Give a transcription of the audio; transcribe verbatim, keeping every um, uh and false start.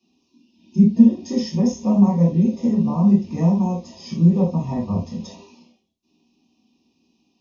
Die dritte Schwester Margarete war mit Gerhard Schröder verheiratet.